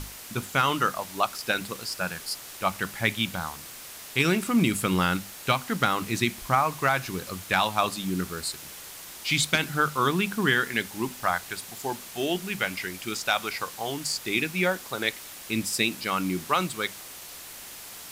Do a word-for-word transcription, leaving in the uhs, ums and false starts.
the founder of Lux Dental Aesthetics, Doctor Peggy Bound. Hailing from Newfoundland, Doctor Bound is a proud graduate of Dalhousie University. She spent her early career in a group practice before boldly venturing to establish her own state-of-the-art clinic in Saint John, New Brunswick,